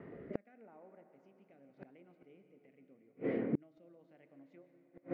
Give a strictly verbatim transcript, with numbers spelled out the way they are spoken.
Destacar la obra específica de los galenos de este territorio. No solo se reconoció